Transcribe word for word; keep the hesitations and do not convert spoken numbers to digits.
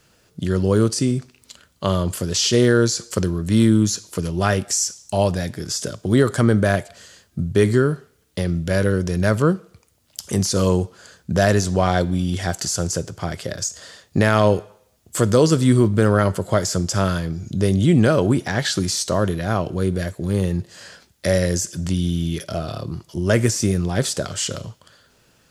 your loyalty, um, for the shares, for the reviews, for the likes, all that good stuff. But we are coming back bigger and better than ever. And so that is why we have to sunset the podcast. Now, for those of you who have been around for quite some time, then you know we actually started out way back when as the um, legacy and lifestyle show.